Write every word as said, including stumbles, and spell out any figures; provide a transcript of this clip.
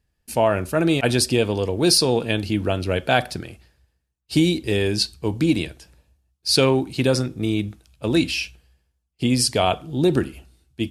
far in front of me. I just give a little whistle and he runs right back to me. He is obedient, so he doesn't need a leash. He's got liberty